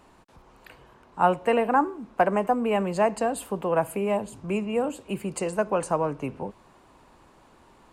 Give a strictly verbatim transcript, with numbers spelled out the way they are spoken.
El Telegram permet enviar missatges, fotografies, vídeos i fitxers de qualsevol tipus.